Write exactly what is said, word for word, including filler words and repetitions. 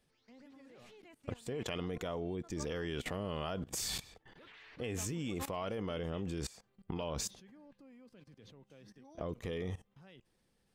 I'm still trying to make out what this area is from. I and Z for all that matter. I'm just I'm lost. Okay.